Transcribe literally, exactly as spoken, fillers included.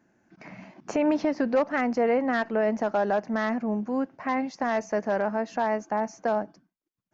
تیمی که تو دو پنجره نقل و انتقالات محروم بود، پنج تا از ستاره‌هاش رو از دست داد.